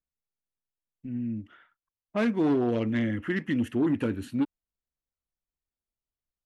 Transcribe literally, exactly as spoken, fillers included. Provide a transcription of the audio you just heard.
うん。介護はね、フィリピンの人多いみたいですね。